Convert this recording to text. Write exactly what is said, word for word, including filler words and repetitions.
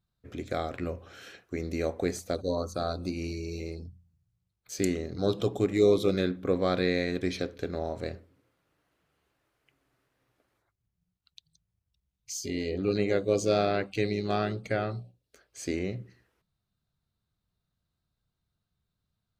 replicarlo. Quindi ho questa cosa di... Sì, molto curioso nel provare ricette nuove. Sì, l'unica cosa che mi manca, sì,